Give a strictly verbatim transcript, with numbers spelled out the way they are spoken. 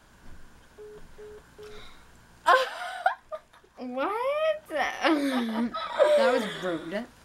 What? That was rude.